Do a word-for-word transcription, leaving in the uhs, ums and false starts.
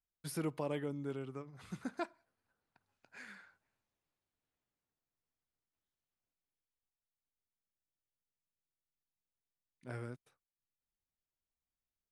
Bir sürü para gönderirdim. Evet.